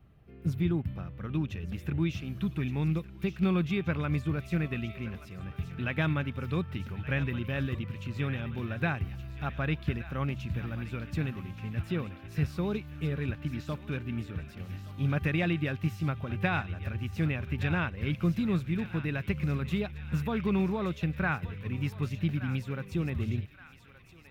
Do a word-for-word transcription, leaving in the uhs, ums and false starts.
Sviluppa, produce e distribuisce in tutto il mondo tecnologie per la misurazione dell'inclinazione. La gamma di prodotti comprende livelle di precisione a bolla d'aria, apparecchi elettronici per la misurazione dell'inclinazione, sensori e relativi software di misurazione. I materiali di altissima qualità, la tradizione artigianale e il continuo sviluppo della tecnologia svolgono un ruolo centrale per i dispositivi di misurazione dell'inclinazione.